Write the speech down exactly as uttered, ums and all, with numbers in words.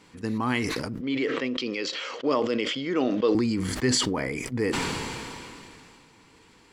then my immediate thinking is, well, then if you don't believe this way, that